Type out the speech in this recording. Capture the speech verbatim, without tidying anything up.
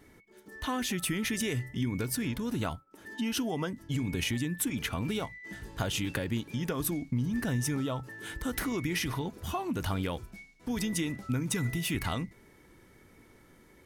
它是全世界用的最多的药，也是我们用的时间最长的药。它是改变胰岛素敏感性的药，它特别适合胖的糖友，不仅仅能降低血糖，